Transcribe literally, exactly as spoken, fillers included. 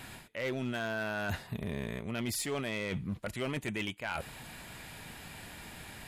È una, eh, una missione particolarmente delicata.